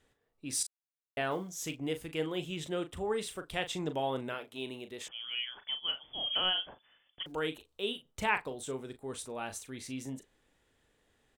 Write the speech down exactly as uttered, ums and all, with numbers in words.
He's down significantly. He's notorious for catching the ball and not gaining additional break. Eight tackles over the course of the last three seasons.